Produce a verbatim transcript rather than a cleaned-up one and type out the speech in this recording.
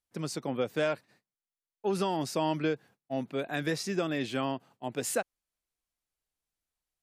exactement ce qu'on veut faire. Osons ensemble, on peut investir dans les gens, on peut